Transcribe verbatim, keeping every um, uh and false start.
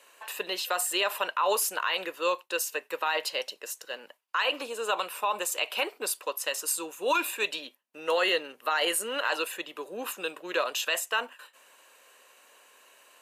finde ich, was sehr von außen eingewirktes, Gewalttätiges drin. Eigentlich ist es aber in Form des Erkenntnisprozesses sowohl für die neuen Weisen, also für die berufenen Brüder und Schwestern,